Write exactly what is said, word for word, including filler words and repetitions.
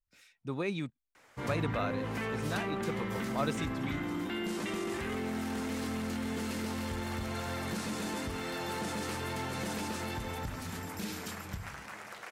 the way you write about it is not your typical Odyssey three.